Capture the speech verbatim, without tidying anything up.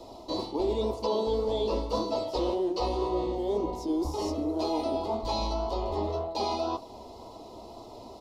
waiting for the rain to turn into snow.